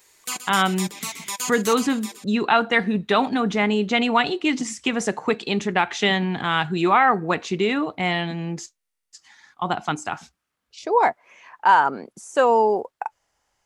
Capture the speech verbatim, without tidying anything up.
Um, for those of you out there who don't know Jenny, Jenny, why don't you give, just give us a quick introduction, uh, who you are, what you do, and all that fun stuff. Sure. Um, so